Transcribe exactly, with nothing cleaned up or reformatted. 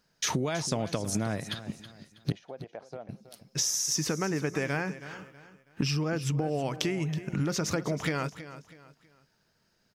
choix sont ordinaires. Les choix des personnes. Si seulement les vétérans jouaient du bon hockey, là, ça serait compréhensible.